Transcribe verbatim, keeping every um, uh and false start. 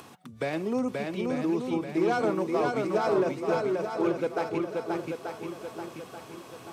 बेंगलुरु बेंगलुरु दो सौ तेरह रनों का विशाल लक्ष्य कोलकाता की